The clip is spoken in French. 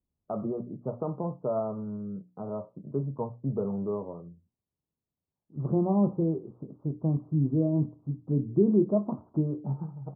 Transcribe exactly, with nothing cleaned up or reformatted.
Ah, ben, y a- certains pensent à. hum, Alors, toi, tu penses qui, Ballon d'Or? euh Vraiment, c'est c'est- c'est un sujet un petit peu délicat parce que